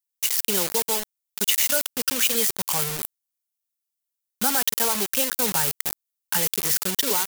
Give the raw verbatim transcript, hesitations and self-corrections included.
Skinął głową, choć w środku czuł się niespokojnie. Mama czytała mu piękną bajkę, ale kiedy skończyła,